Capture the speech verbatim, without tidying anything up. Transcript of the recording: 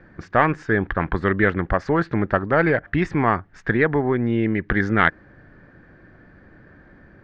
инстанциям, там, по зарубежным посольствам и так далее, письма с требованиями признать